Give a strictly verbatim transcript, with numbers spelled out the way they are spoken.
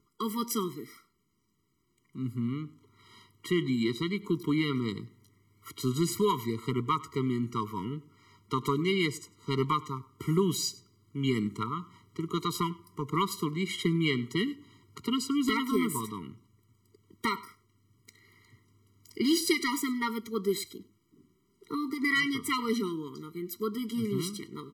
owocowych. Mhm. Czyli jeżeli kupujemy w cudzysłowie herbatkę miętową, to to nie jest herbata plus mięta, tylko to są po prostu liście mięty, które są zalewane tak wodą. Tak. Liście, czasem nawet łodyżki. No generalnie całe zioło, no więc łodygi i mhm. liście. No.